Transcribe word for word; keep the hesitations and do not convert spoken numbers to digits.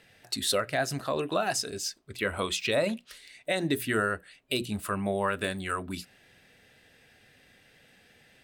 to Sarcasm Colored Glasses with your host, Jay. And if you're aching for more than your week